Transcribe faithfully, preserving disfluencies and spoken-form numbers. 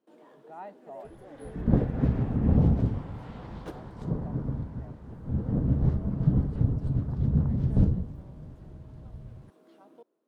Guy thought.